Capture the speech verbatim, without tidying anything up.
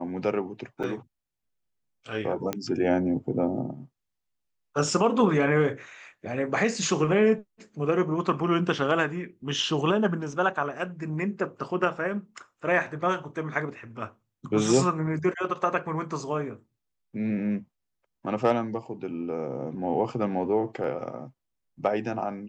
مدرب ووتر بولو، ايوه ايوه. فبنزل يعني وكده. بس برضو يعني يعني بحس شغلانه مدرب الووتر بولو اللي انت شغالها دي مش شغلانه بالنسبه لك على قد ان انت بتاخدها فاهم، تريح دماغك وتعمل حاجه بتحبها، خصوصا بالظبط. ان دي الرياضه بتاعتك من وانت صغير. امم انا فعلا باخد ال- المو- واخد الموضوع ك بعيدا عن